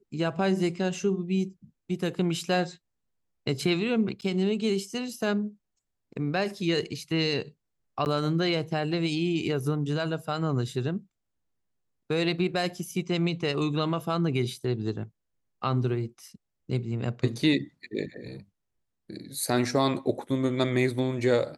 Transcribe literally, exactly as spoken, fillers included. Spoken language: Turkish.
yapay zeka şu bir bir takım işler e, çeviriyorum. Kendimi geliştirirsem e, belki ya, işte alanında yeterli ve iyi yazılımcılarla falan anlaşırım. Böyle bir belki site mite uygulama falan da geliştirebilirim. Android, ne bileyim, Apple. Peki e, sen şu an okuduğun bölümden mezun olunca